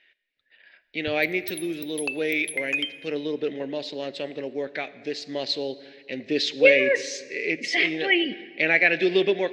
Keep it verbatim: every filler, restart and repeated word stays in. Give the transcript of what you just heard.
You know, I need to lose a little weight, or I need to put a little bit more muscle on, so I'm going to work out this muscle and this way. Yes, it's, it's exactly. You know, and I got to do a little bit more